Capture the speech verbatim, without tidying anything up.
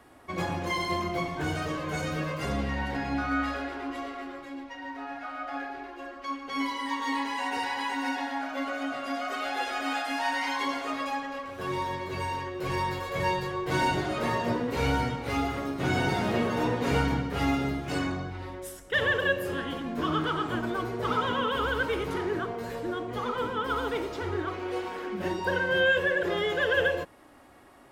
Mentre